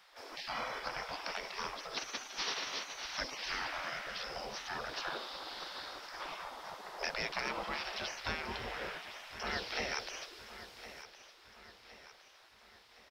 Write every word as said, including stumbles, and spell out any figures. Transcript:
Uh, I think what they do is this like cameras and old furniture. Maybe a guy would rather just stay home.